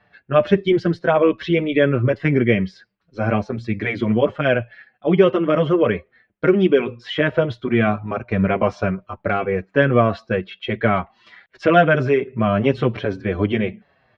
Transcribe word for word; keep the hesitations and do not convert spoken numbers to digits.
No a předtím jsem strávil příjemný den v Madfinger Games. Zahrál jsem si Greyzone Warfare a udělal tam dva rozhovory. První byl s šéfem studia Markem Rabasem a právě ten vás teď čeká. V celé verzi má něco přes dvě hodiny.